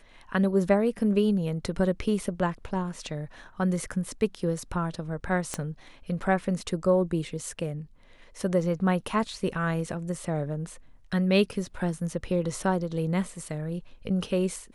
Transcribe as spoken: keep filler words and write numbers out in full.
and it was very convenient to put a piece of black plaster on this conspicuous part of her person in preference to Goldbeater's skin, so that it might catch the eyes of the servants and make his presence appear decidedly necessary in case